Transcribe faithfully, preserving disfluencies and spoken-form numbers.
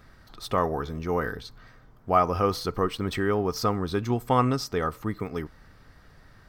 Star Wars enjoyers. While the hosts approach the material with some residual fondness, they are frequently